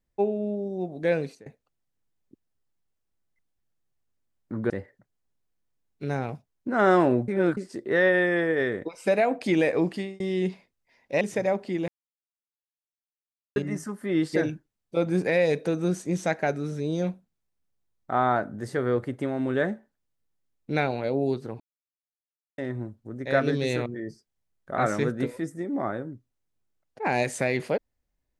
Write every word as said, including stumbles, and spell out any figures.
ou Gangster? O Gangster. Não. Não, o Gangster é. O serial killer. O que. É serial killer. De surfista. Ele, todos, é, todos ensacadozinho. Ah, deixa eu ver, o que tinha uma mulher? Não, é o outro. Erro, o de É ele cabelo de mesmo. surfista. Caramba, Acertou. difícil demais. Mano. Ah, essa aí foi.